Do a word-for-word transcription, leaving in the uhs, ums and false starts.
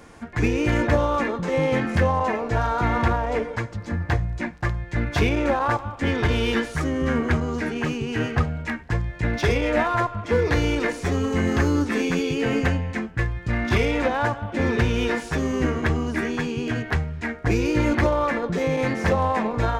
We're gonna dance all night. Cheer up, little Susie. Cheer up, little Susie. Cheer up, little Susie. We're gonna dance all night.